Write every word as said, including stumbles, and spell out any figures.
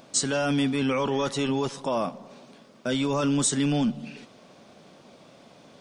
الإسلام بالعروة الوثقى. أيها المسلمون،